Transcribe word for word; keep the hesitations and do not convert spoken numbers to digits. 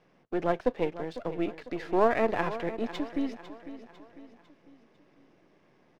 We'd like the papers a week before and after each of these